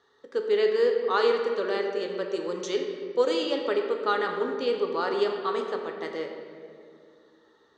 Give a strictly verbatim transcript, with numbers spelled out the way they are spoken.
க்கு பிறகு ஆயிரத்தி தொள்ளாயிரத்தி எண்பத்தி ஒன்றில் பொறியியல் படிப்புக்கான முன்தேர்வு வாரியம் அமைக்கப்பட்டது.